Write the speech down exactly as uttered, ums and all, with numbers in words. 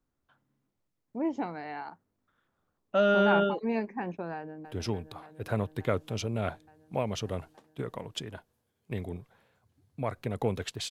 为什么呀？从哪方面看出来的? Työn suuntaan. Että hän otti käyttöönsä nämä maailmansodan työkalut siinä niin kuin markkinakontekstissa.